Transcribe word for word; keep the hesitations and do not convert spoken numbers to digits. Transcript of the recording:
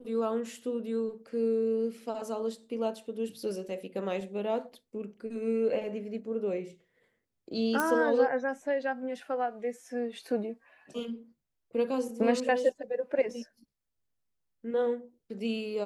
há um estúdio que faz aulas de pilates para duas pessoas, até fica mais barato porque é dividir por dois. E são Ah, aulas, já, já sei, já vinhas falado desse estúdio. sim, por acaso Mas devíamos chegaste a mesmo saber o preço. Não, pedi